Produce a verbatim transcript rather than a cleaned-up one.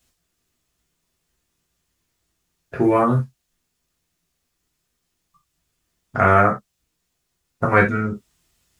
Thua. À, xong rồi